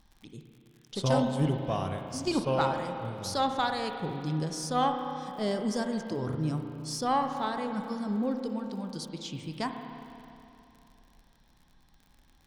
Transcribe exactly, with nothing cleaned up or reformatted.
Cioè, so sviluppare. Sviluppare, so, so fare coding, so eh, usare il tornio, so fare una cosa molto molto molto specifica